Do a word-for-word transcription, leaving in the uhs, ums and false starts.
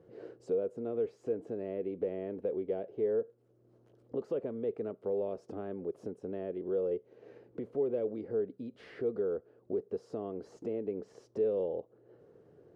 So that's another Cincinnati band that we got here. Looks like I'm making up for lost time with Cincinnati, really. Before that, we heard Eat Sugar with the song Standing Still.